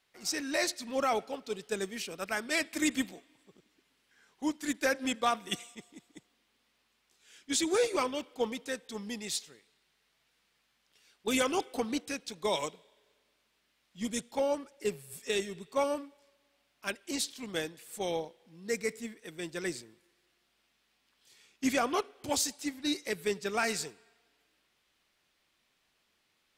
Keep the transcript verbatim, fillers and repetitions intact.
He said, lest tomorrow I will come to the television that I met three people who treated me badly. You see, when you are not committed to ministry, when you are not committed to God, you become a, a you become an instrument for negative evangelism. If you are not positively evangelizing,